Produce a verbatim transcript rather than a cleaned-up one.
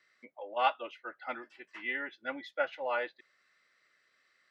a lot those first one hundred fifty years, and then we specialized in